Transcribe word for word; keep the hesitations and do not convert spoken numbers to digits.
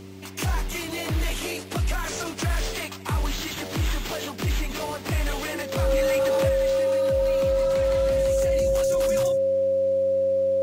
Packing in the heat, Picasso drastic. I was just a piece of puzzle picking, going panoramic, populate the